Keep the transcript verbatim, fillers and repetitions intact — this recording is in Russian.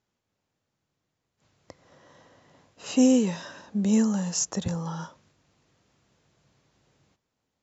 фея белая стрела